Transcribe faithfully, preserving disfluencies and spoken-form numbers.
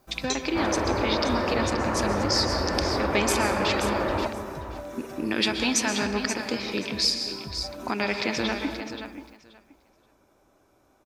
Acho que eu era criança, tu acredita uma criança pensando nisso? Eu pensava, acho que... Eu já pensava, eu não quero ter filhos. Quando eu era criança, eu já pensava, já pensava.